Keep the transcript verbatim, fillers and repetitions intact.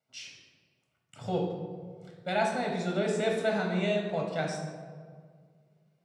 خب به رسم اپیزودهای صفر همه پادکست